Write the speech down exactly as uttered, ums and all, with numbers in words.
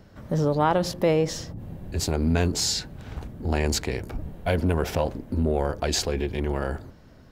This is a lot of space. It's an immense landscape. I've never felt more isolated anywhere.